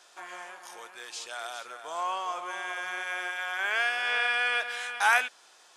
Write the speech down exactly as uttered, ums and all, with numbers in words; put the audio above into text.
خودش اربابه.